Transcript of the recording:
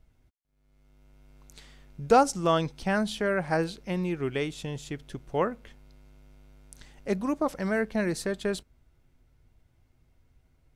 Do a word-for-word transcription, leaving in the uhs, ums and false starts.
Does lung cancer has any relationship to pork? A group of American researchers